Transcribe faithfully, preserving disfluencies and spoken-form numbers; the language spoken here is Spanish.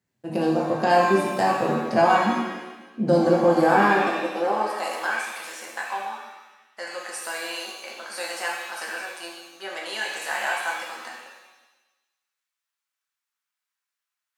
que me va a tocar visitar por un trabajo, dónde lo puedo llevar, que lo conozca y demás, que se sienta cómodo, es lo que estoy, es lo que estoy deseando, hacerlo sentir bienvenido y que se vaya bastante contento.